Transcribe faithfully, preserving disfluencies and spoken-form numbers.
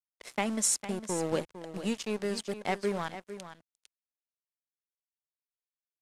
famous people, with YouTubers, with everyone.